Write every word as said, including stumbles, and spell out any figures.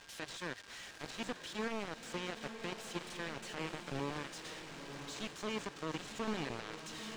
For sure. And she's appearing in a play at the Big Theatre entitled Moonlight. She plays a policewoman in that.